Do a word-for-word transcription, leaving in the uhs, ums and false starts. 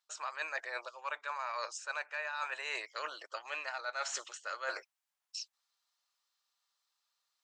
اسمع منك انت اخبار الجامعه السنه الجايه هعمل ايه؟ قول لي، طمني على نفسي ومستقبلي.